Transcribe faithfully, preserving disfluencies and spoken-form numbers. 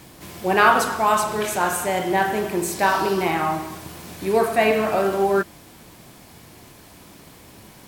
When I was prosperous, I said, nothing can stop me now. Your favor, O Lord,